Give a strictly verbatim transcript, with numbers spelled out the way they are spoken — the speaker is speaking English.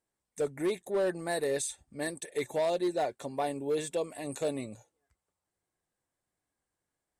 The Greek word "metis" meant a quality that combined wisdom and cunning.